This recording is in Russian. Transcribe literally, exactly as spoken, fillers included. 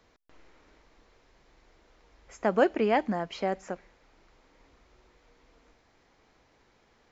с тобой приятно общаться